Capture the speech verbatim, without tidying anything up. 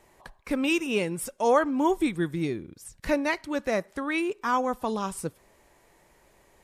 comedians, or movie reviews. Connect with that three-hour philosophy